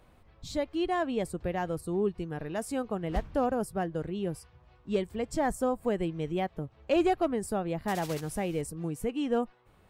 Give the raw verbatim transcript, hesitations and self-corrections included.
Shakira había superado su última relación con el actor Osvaldo Ríos, y el flechazo fue de inmediato. Ella comenzó a viajar a Buenos Aires muy seguido